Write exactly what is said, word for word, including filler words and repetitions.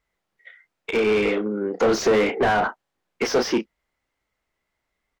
Eh, entonces, nada, eso sí.